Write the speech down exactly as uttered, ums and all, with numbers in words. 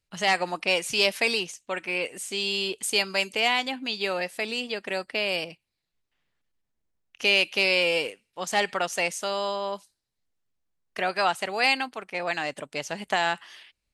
O sea, como que sí es feliz, porque si, si en veinte años mi yo es feliz, yo creo que, que, que, o sea, el proceso creo que va a ser bueno, porque bueno, de tropiezos está